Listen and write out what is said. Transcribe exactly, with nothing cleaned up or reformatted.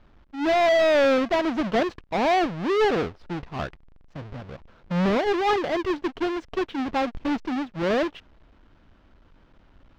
"No, that is against all rules, sweetheart," said Deborah. "No one enters the king's kitchen without tasting his relish."